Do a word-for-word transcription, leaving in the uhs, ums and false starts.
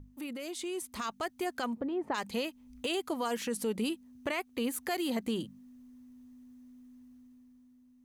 વિદેશી સ્થાપત્ય કંપની સાથે એક વર્ષ સુધી પ્રેક્ટિસ કરી હતી.